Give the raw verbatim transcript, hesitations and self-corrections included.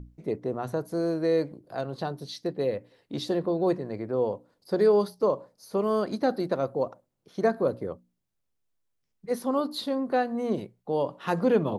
てて、摩擦であのちゃんとしてて、一緒にこう動いてんだけど、それを押すと、その板と板がこう開くわけよ。で、その瞬間に、こう、歯車を